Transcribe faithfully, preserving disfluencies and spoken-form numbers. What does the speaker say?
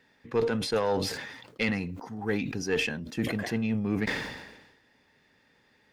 put themselves in a great position to continue moving